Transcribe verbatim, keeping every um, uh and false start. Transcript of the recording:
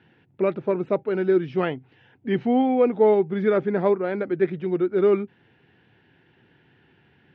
plateforme sappo ene lewru juin ɗi fuu woni ko président fini hawruɗo en ɓe deki junngo de ɗerol